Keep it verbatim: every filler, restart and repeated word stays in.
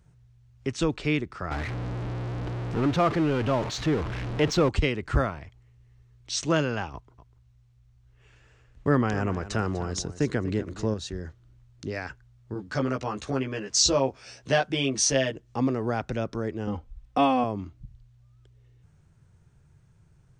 It's okay to cry. And I'm talking to adults too. It's okay to cry. Just let it out. Where am I at on my time-wise? I think I'm getting close here. Yeah, we're coming up on twenty minutes. So that being said, I'm going to wrap it up right now. Um,